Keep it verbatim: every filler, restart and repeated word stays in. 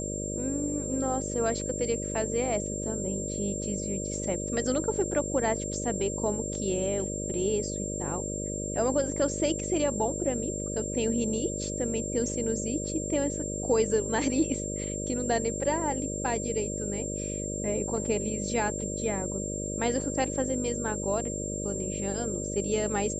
Hum, nossa, eu acho que eu teria que fazer essa também, de desvio de septo. Mas eu nunca fui procurar, tipo, saber como que é o preço e tal. É uma coisa que eu sei que seria bom pra mim, porque eu tenho rinite, também tenho sinusite e tenho essa coisa no nariz que não dá nem pra limpar direito, né? É, com aqueles jatos de água. Mas o que eu quero fazer mesmo agora, que eu tô planejando, seria mais